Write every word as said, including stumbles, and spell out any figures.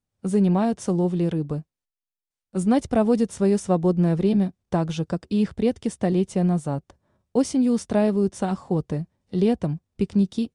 Занимаются ловлей рыбы. Знать проводит свое свободное время так же, как и их предки столетия назад. Осенью устраиваются охоты, летом – пикники